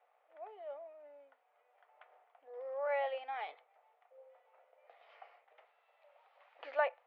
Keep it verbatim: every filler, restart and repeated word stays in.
Really nice. Cause like